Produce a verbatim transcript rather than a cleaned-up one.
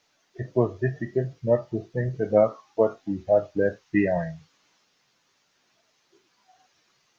It was difficult not to think about what we had left behind.